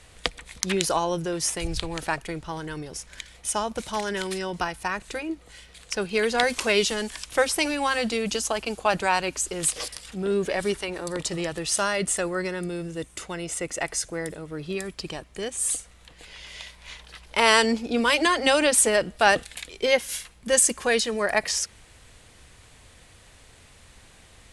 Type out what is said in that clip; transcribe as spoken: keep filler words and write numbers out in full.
use all of those things when we're factoring polynomials. Solve the polynomial by factoring. So here's our equation. First thing we want to do, just like in quadratics, is move everything over to the other side. So we're going to move the twenty-six x squared over here to get this. And you might not notice it, but if this equation were x